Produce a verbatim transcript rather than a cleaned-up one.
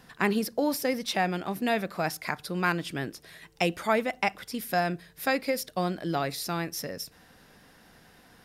And he's also the chairman of NovaQuest Capital Management, a private equity firm focused on life sciences.